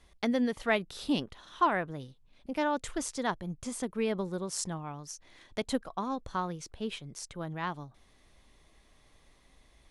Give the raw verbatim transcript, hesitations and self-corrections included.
and then the thread kinked horribly and got all twisted up in disagreeable little snarls that took all Polly's patience to unravel.